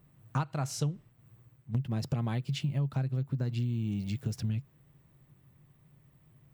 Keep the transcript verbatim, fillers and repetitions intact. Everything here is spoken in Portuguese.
atração, muito mais pra marketing, é o cara que vai cuidar de, de customer